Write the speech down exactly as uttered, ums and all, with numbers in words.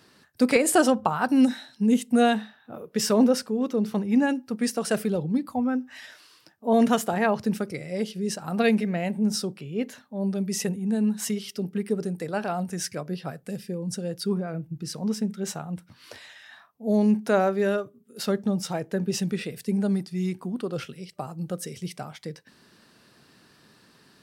Du kennst also Baden nicht nur besonders gut und von innen, du bist auch sehr viel herumgekommen und hast daher auch den Vergleich, wie es anderen Gemeinden so geht. Und ein bisschen Innensicht und Blick über den Tellerrand ist, glaube ich, heute für unsere Zuhörenden besonders interessant. Und äh, wir sollten uns heute ein bisschen beschäftigen damit, wie gut oder schlecht Baden tatsächlich dasteht.